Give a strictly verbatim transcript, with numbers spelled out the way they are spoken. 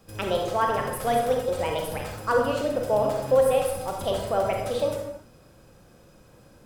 and then driving up explosively into our next round. I will usually perform four sets of ten to twelve repetitions